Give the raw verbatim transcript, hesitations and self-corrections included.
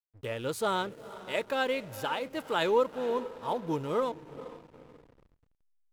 डॅलसांत एकार एक जायते फ्लायओव्हर पळोवन हांव गोंदळ्ळों.